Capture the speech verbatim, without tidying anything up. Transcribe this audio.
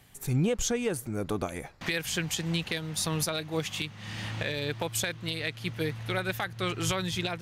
Nieprzejezdne, dodaje. Pierwszym czynnikiem są zaległości poprzedniej ekipy, która de facto rządzi lat